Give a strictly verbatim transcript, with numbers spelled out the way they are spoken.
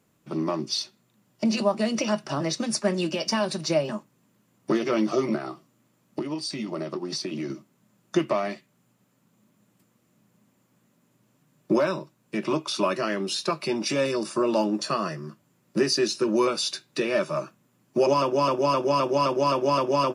months. And you are going to have punishments when you get out of jail. We are going home now. We will see you whenever we see you. Goodbye. Well, it looks like I am stuck in jail for a long time. This is the worst day ever. Wah wah wah wah wah wah wah wah wah.